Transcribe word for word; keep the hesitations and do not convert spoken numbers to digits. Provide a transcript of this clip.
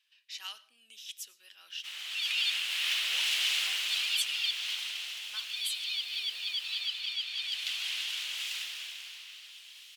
schauten nicht so berauschend. Machte sich die Mühe.